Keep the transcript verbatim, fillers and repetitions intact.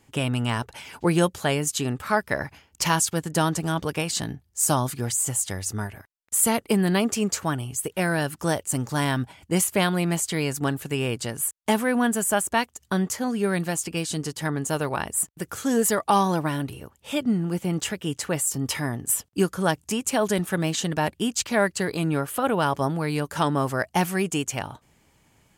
gaming app where you'll play as June Parker, tasked with a daunting obligation: solve your sister's murder. Set in the nineteen twenties, the era of glitz and glam, this family mystery is one for the ages. Everyone's a suspect until your investigation determines otherwise. The clues are all around you, hidden within tricky twists and turns. You'll collect detailed information about each character in your photo album where you'll comb over every detail.